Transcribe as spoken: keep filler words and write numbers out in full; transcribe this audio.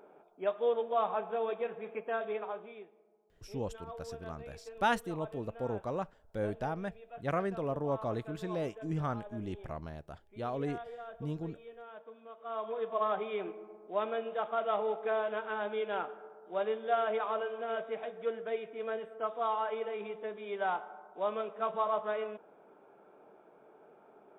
يقول الله عز وجل في كتابه العزيز. Suostunut tässä tilanteessa. Päästiin lopulta porukalla pöytäämme, ja ravintolan ruoka oli kyllä silleen ihan yliprameeta. Ja oli niin kuin ولله على الناس حج البيت من استطاع إليه سبيلا ومن كفر فإن